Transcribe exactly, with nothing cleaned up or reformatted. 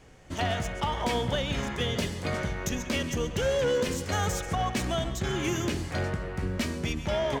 Has always been to introduce the spokesman to you before